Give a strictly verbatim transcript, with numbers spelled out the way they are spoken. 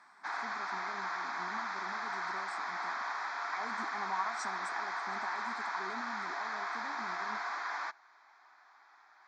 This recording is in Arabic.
خبرة في مجال معين، انما البرمجة دي دراسة. انت عادي، انا معرفش، انا بسألك، هو انت عادي تتعلمها من الاول كده من غير